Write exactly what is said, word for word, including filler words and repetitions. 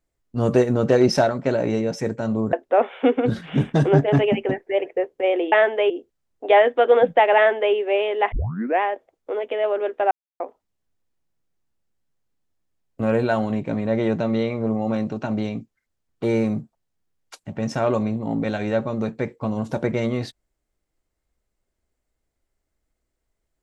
No te, no te avisaron que la vida iba a ser tan dura. Exacto. Uno siempre quiere crecer y crecer y grande y ya después que uno está grande y ve la realidad, uno quiere volver para abajo. No eres la única. Mira que yo también en algún momento también eh, he pensado lo mismo. Hombre, la vida cuando, es pe- cuando uno está pequeño es